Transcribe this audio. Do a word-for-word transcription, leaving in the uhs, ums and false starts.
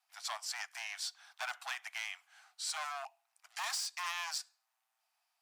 that's on Sea of Thieves that have played the game. So this is